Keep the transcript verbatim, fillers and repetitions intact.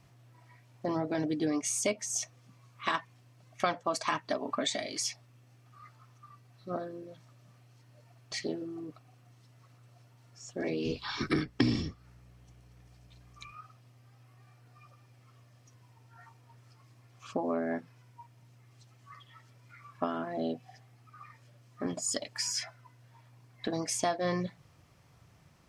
Then we're going to be doing six half front post half double crochets. One, two, three, four, five, and six. Doing seven